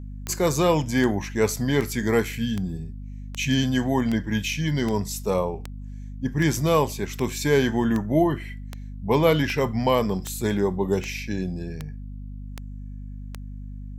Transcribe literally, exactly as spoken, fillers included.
Сказал девушке о смерти графини, чьей невольной причиной он стал, и признался, что вся его любовь была лишь обманом с целью обогащения.